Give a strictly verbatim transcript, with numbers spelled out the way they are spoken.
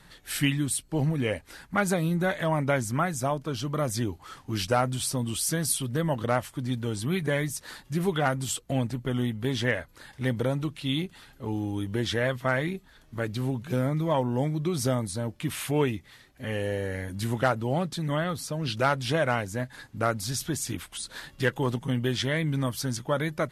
filhos por mulher, mas ainda é uma das mais altas do Brasil. Os dados são do Censo Demográfico de dois mil e dez, divulgados ontem pelo I B G E. Lembrando que o I B G E vai, vai divulgando ao longo dos anos, né? O que foi é, divulgado ontem não é, são os dados gerais, né? Dados específicos. De acordo com o I B G E, em mil novecentos e quarenta,